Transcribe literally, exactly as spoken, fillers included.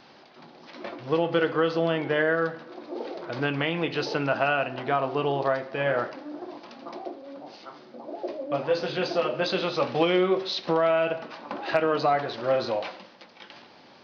A little bit of grizzling there, and then mainly just in the head, and you got a little right there. But this is just a this is just a blue spread heterozygous grizzle.